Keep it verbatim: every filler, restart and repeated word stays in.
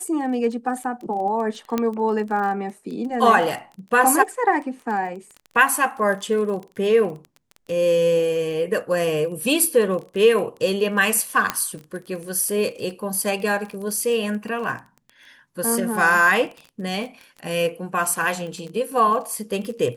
assim, amiga, de passaporte, como eu vou levar a minha filha, né? Olha, Como é passa, que será que faz? passaporte europeu, é, não, é, o visto europeu, ele é mais fácil, porque você eh, consegue a hora que você entra lá. Você Aham. vai, né, é, com passagem de ida e volta, você tem que ter